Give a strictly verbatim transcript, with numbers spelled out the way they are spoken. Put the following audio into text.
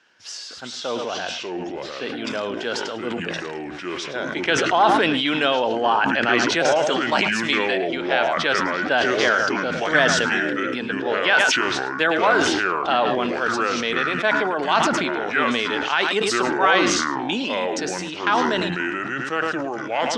I'm so glad, so glad that you know just a little bit. Yeah. Because often you know a lot, and it just delights me that you have just the hair, the thread that we can begin to pull. Yes, there was uh, one person who made it. In fact, there were lots of people who made it. I, it surprised me to see how many. In fact, there were lots of